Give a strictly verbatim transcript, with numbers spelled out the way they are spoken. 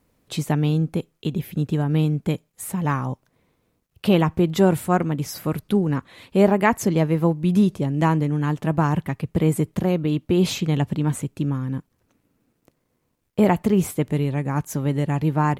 decisamente e definitivamente Salao, che è la peggior forma di sfortuna, e il ragazzo li aveva ubbiditi andando in un'altra barca che prese tre bei pesci nella prima settimana. Era triste per il ragazzo vedere arrivare